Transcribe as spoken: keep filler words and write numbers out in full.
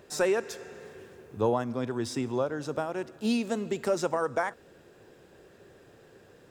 say it, though I'm going to receive letters about it, even because of our back